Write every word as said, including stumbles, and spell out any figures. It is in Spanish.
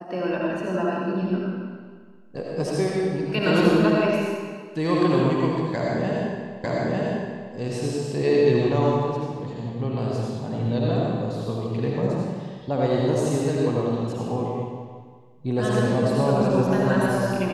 té o la fresa o la vainilla, ¿no? Eh, Es que mm, Que no son los cafés. te digo que lo único que cambia, cambia, es este de una a otra, es que, por ejemplo, las Marinela, las suavicremas, la galleta sí es del color del sabor y las Ah, cremas no, entonces me las gustan cremas más las no. cremas.